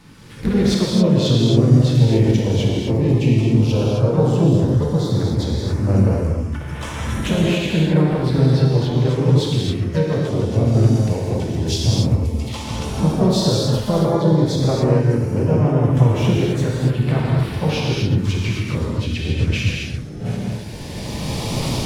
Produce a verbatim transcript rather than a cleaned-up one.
Grecka Marysia Morawieckiej chciała się powiedzieć, że rozumie protestujących Meloni. Część emigrantów z granicy polsko-białoruskiej ewakuowana do Uzbekistanu. A w Polsce trwa prowadzenie w sprawie wydawania fałszywych certyfikatów o szczepieniu przeciwko COVID dziewiętnaście.